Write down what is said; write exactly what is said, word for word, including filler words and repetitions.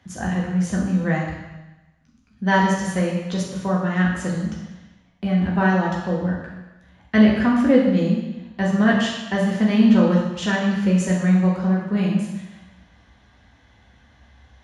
I had recently read. That is to say, just before my accident, in a biological work. And it comforted me as much as if an angel with shining face and rainbow-colored wings